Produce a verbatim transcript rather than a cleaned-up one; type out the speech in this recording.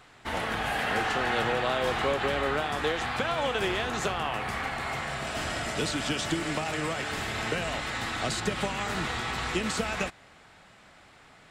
They turn the whole Iowa program around. There's Bell into the end zone. This is just student body right. Bell, a stiff arm inside the